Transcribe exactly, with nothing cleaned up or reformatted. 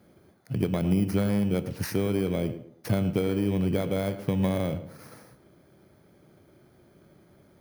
I get my knee drained at the facility at like ten thirty when we got back from uh,